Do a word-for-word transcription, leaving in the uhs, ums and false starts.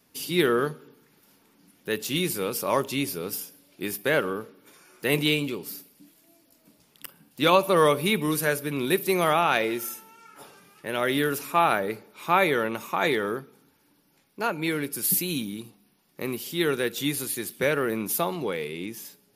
hear that Jesus, our Jesus, is better than the angels. The author of Hebrews has been lifting our eyes and our ears high, higher and higher, not merely to see and hear that Jesus is better in some ways,